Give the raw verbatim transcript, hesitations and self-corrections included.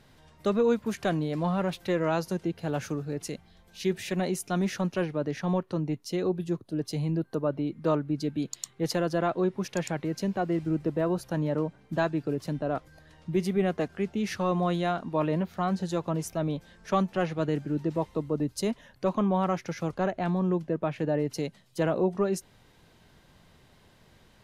তবে ওই পোস্টার নিয়ে মহারাষ্ট্রের রাজনৈতিক খেলা শুরু হয়েছে। শিবসেনা ইসলামী সন্ত্রাসবাদে সমর্থন দিচ্ছে অভিযোগ তুলেছে হিন্দুত্ববাদী দল বিজেপি। এছাড়া যারা ওই পোস্টার সাটিয়েছেন তাদের বিরুদ্ধে ব্যবস্থা নেওয়ারও দাবি করেছেন তারা। বিজেপি নেতা কৃতি সময়া বলেন, ফ্রান্স যখন ইসলামী সন্ত্রাসবাদের বিরুদ্ধে বক্তব্য দিচ্ছে তখন মহারাষ্ট্র সরকার এমন লোকদের পাশে দাঁড়িয়েছে যারা উগ্র